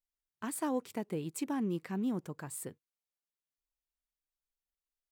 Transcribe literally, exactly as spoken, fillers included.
朝起きたて一番に髪を溶かす。